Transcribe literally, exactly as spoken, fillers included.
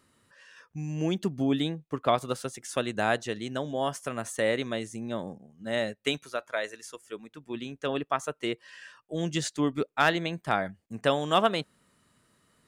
muito bullying por causa da sua sexualidade ali, não mostra na série, mas em né, tempos atrás ele sofreu muito bullying, então ele passa a ter um distúrbio alimentar. Então, novamente,